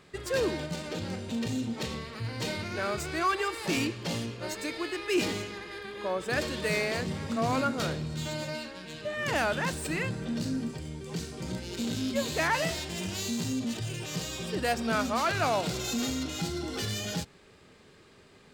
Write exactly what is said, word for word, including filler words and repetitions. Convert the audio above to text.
Two. Now stay on your feet, now stick with the beat, cause that's the dance we call a honey. Yeah, that's it. You got it. See, that's not hard at all.